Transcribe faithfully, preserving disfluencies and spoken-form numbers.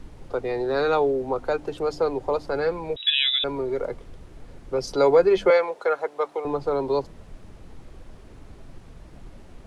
طب يعني انا لو ما اكلتش مثلا وخلاص هنام، ممكن انام من غير اكل. بس لو بدري شويه ممكن احب اكل مثلا بطاطس.